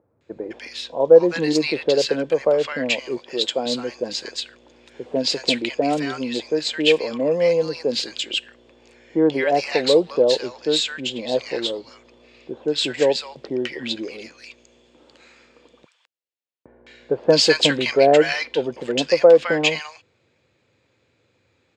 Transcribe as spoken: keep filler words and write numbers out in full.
base. All that is needed to set up an amplifier channel is to assign the sensor. The sensor can be found using the search field or manually in the sensors group. Here the axle load cell is searched using axle load. The search result appears immediately. The sensor can be dragged over to the amplifier channel